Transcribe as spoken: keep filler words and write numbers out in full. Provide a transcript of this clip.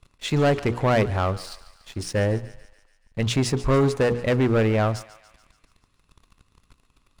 She liked a quiet house, she said, and she supposed that everybody else